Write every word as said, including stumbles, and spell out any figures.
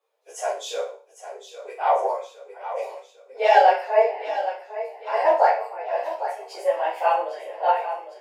potential, potential, without one, without one. Yeah, like I, yeah, like I, I have like, I have like teachers in my family, like.